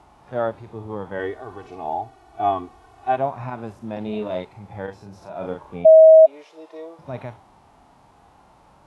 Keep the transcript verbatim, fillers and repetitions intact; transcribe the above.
there are people who are very original. Um, I don't have as many like comparisons to other queens I usually do. Like I